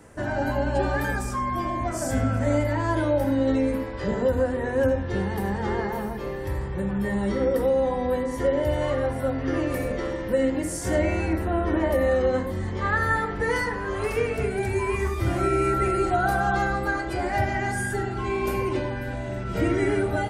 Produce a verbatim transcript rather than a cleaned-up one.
Something I only heard about, but now you're always there for me. When you say forever, I believe, baby, you're my destiny. You